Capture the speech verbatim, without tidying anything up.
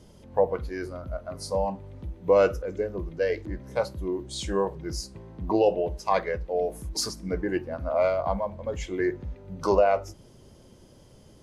properties and, and so on. But at the end of the day, it has to serve this global target of sustainability. And uh, I'm, I'm actually glad